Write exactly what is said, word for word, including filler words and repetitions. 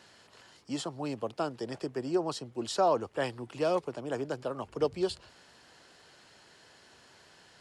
Y eso es muy importante. En este periodo hemos impulsado los planes nucleados, pero también las ventas de terrenos propios